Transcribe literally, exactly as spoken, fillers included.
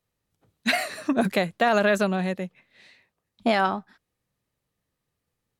Okei, okay, täällä resonoi heti. Joo.